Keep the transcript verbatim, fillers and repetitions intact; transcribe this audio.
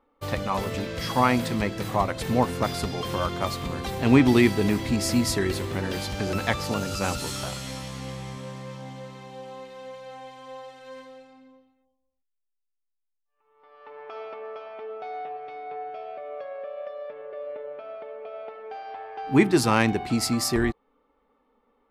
technology, trying to make the products more flexible for our customers. And we believe the new P C series of printers is an excellent example of that. We've designed the P C series